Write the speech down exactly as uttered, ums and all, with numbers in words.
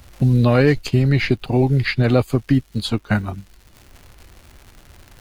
Um neue chemische Drogen schneller verbieten zu können.